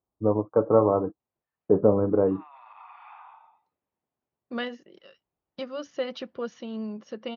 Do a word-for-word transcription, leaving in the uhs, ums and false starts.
Senão eu vou ficar travado aqui, tentando lembrar isso. Mas e e você, tipo assim, você tem